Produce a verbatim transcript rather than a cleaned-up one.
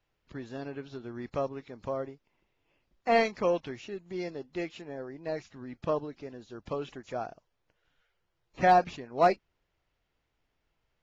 representatives of the Republican Party. Ann Coulter should be in the dictionary next to Republican as their poster child. Caption, white